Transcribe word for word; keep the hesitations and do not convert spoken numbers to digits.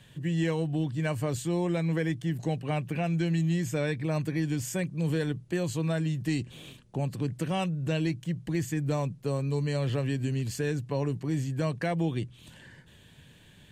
Puis hier au Burkina Faso, la nouvelle équipe comprend trente-deux ministres avec l'entrée de cinq nouvelles personnalités contre trente dans l'équipe précédente nommée en janvier deux mille seize par le président Kaboré.